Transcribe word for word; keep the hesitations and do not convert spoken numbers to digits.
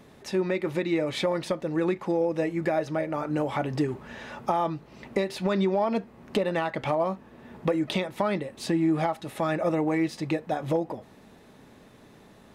to make a video showing something really cool that you guys might not know how to do. Um, it's when you want to get an a cappella, but you can't find it, so you have to find other ways to get that vocal.